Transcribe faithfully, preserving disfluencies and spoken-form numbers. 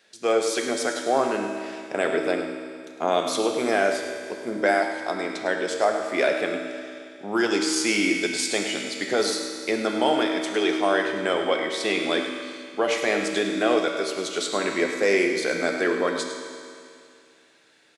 the Cygnus X one and, and everything. Um, so looking at looking back on the entire discography, I can really see the distinctions, because in the moment it's really hard to know what you're seeing. Like, Rush fans didn't know that this was just going to be a phase and that they were going to